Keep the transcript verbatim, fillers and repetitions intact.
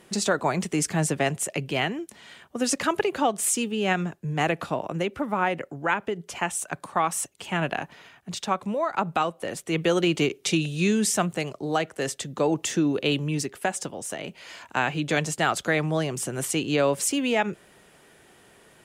to start going to these kinds of events again? Well, there's a company called C V M Medical, and they provide rapid tests across Canada. And to talk more about this, the ability to, to use something like this to go to a music festival, say, uh, he joins us now. It's Graham Williamson, the C E O of C V M.